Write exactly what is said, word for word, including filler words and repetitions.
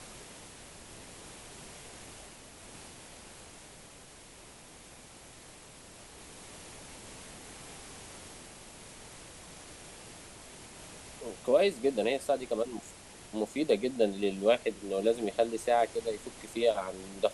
كويس جدا، هي الساعة دي كمان مف- مفيدة جدا للواحد، انه لازم يخلي ساعة كده يفك فيها عن